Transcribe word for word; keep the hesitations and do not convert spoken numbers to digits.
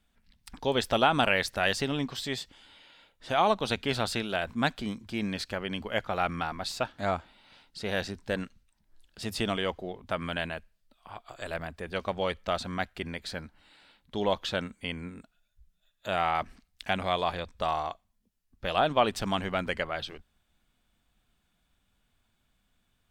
kovista lämäreistä, ja siinä oli niinku siis, se alkoi se kisa silleen, että McKinnis kävi niinku eka lämmäämässä, ja siihen sitten, sit siinä oli joku tämmöinen et, elementti, että joka voittaa sen McKinniksen tuloksen, niin ää, N H L lahjoittaa pelaajan valitsemaan hyvän tekeväisyyttä.